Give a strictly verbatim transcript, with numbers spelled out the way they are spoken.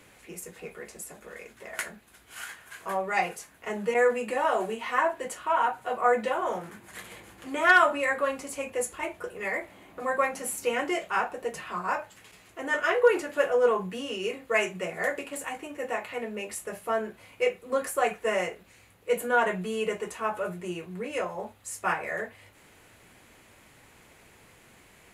piece of paper to separate there. All right, and there we go. We have the top of our dome. Now we are going to take this pipe cleaner and we're going to stand it up at the top. And then I'm going to put a little bead right there because I think that that kind of makes the fun, it looks like the, it's not a bead at the top of the real spire.